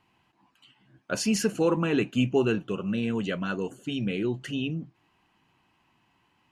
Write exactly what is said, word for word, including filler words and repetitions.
Así se forma el equipo del torneo llamado Female Team.